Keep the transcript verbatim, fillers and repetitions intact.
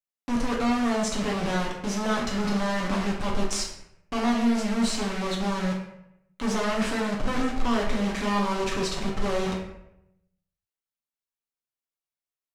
What all has to be about is not to be denied by your puppets. Amadeus Rousseau was one, designed for an important part in the drama which was to be played.